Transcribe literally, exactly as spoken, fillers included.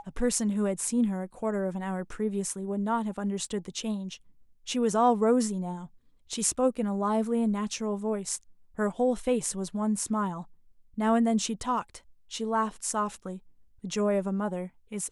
A person who had seen her a quarter of an hour previously would not have understood the change. She was all rosy now. She spoke in a lively and natural voice. Her whole face was one smile. Now and then she talked. She laughed softly. The joy of a mother is